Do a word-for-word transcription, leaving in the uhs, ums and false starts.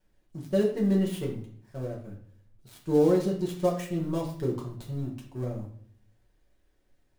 Instead of diminishing, however, the stories of destruction in Moscow continued to grow.